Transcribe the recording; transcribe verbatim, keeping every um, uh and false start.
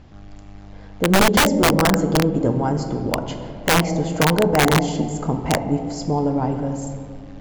The majors will once again be the ones to watch, thanks to stronger balance sheets compared with smaller rivals.